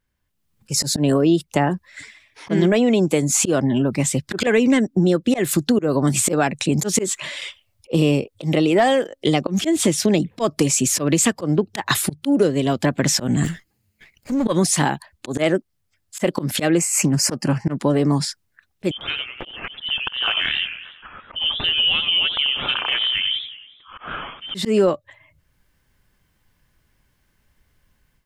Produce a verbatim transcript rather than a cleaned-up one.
que sos un egoísta, cuando no hay una intención en lo que haces. Pero claro, hay una miopía al futuro, como dice Barclay. Entonces, eh, en realidad, la confianza es una hipótesis sobre esa conducta a futuro de la otra persona. ¿Cómo vamos a poder ser confiables si nosotros no podemos? Yo digo,